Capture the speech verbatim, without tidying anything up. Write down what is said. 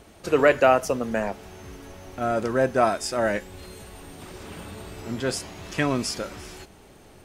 To the red dots on the map. Uh, the red dots. All right. I'm just killing stuff.